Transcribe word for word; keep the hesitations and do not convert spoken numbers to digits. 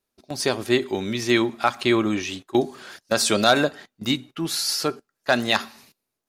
Conservé au Museo Archeologico Nazionale di Tuscania.